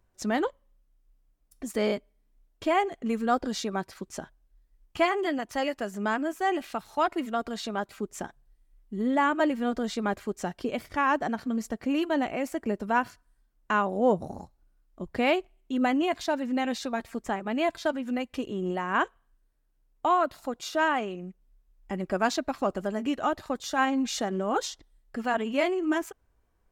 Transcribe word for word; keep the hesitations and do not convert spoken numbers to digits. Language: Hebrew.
עצמנו, זה כן לבנות רשימת תפוצה. כן לנצל את הזמן הזה, לפחות לבנות רשימת תפוצה. למה לבנות רשימת תפוצה? כי אחד, אנחנו מסתכלים על העסק לטווח ארוך, אוקיי? אם אני עכשיו אבנה רשימת תפוצה, אם אני עכשיו אבנה קהילה, עוד חודשיים, אני מקווה שפחות, אבל נגיד עוד חודשיים שלוש, כבר יהיה לי מסה